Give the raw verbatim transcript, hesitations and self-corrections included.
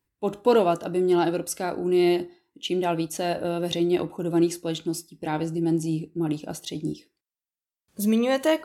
podporovat, aby měla Evropská unie čím dál více veřejně obchodovaných společností právě z dimenzí malých a středních. Zmiňujete